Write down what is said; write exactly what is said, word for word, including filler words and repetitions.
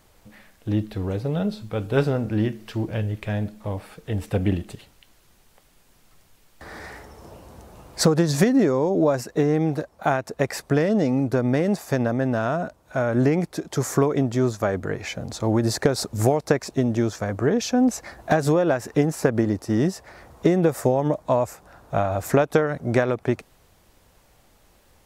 lead to resonance, but doesn't lead to any kind of instability. So this video was aimed at explaining the main phenomena uh, linked to flow-induced vibrations. So we discussed vortex-induced vibrations as well as instabilities in the form of uh, flutter, galloping,